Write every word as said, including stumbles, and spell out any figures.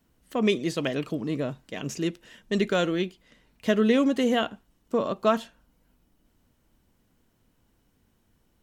formentlig som alle kronikere gerne slippe, men det gør du ikke. Kan du leve med det her på og godt?